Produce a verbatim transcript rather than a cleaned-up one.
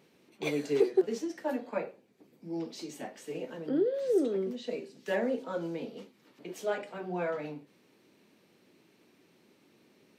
We do. This is kind of quite raunchy sexy. I mean, mm. just, I'm going to show you. It's very un-me. It's like I'm wearing